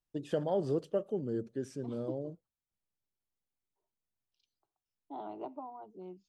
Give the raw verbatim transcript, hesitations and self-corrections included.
Tem que chamar os outros para comer, porque senão. Não, mas é bom às vezes.